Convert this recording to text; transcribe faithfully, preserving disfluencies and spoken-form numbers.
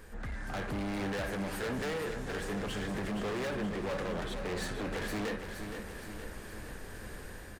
Aquí le hacemos frente trescientos sesenta y cinco días, veinticuatro horas, es el perfil.